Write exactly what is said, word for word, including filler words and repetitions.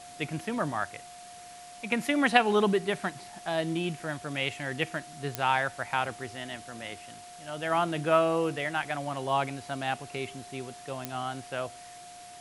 the consumer market. And consumers have a little bit different uh, need for information or different desire for how to present information. You know, they're on the go, they're not going to want to log into some application to see what's going on. So